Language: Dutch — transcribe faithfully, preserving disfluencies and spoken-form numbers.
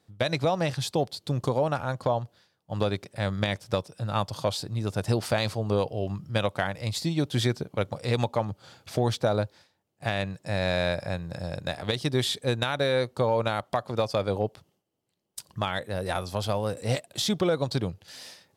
ben ik wel mee gestopt toen corona aankwam. Omdat ik er merkte dat een aantal gasten niet altijd heel fijn vonden om met elkaar in één studio te zitten. Wat ik me helemaal kan voorstellen. En, uh, en uh, nou ja, weet je, dus uh, na de corona pakken we dat wel weer op. Maar uh, ja, dat was wel uh, superleuk om te doen.